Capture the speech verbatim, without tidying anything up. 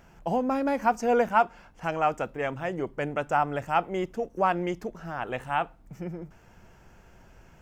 โอ้ไม่ไม่ครับเชิญเลยครับทางเราจัดเตรียมให้อยู่เป็นประจำเลยครับมีทุกวันมีทุกหาดเลยครับ